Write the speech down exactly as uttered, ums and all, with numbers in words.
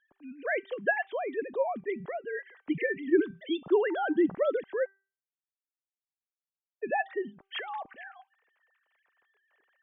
Right, so that's why he's gonna go on Big Brother, because he's gonna keep going on Big Brother for that's his job now.